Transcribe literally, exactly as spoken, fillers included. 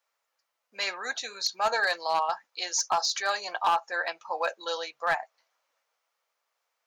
Mayrutu's mother-in-law is Australian author and poet Lily Brett.